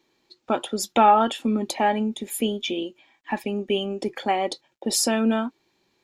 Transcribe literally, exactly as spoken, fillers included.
but was barred from returning to Fiji, having been declared persona